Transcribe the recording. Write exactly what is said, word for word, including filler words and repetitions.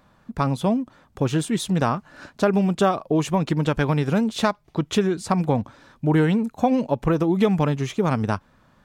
방송 보실 수 있습니다. 짧은 문자 오십 원, 긴 문자 백 원이들은 샵 구칠삼공, 무료인 콩 어플에도 의견 보내주시기 바랍니다.